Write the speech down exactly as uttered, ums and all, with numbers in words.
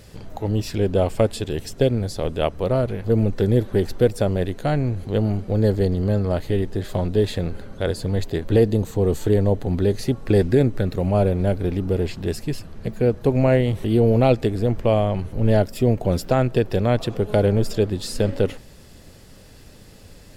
comisiile de afaceri externe sau de apărare, avem întâlniri cu experți americani, avem un eveniment la Heritage Foundation care se numește Pleading for a Free and Open Black Sea, pledând pentru o Mare Neagră liberă și deschisă. Adică tocmai e un alt exemplu a unei acțiuni constante, tenace, pe care New Strategy Center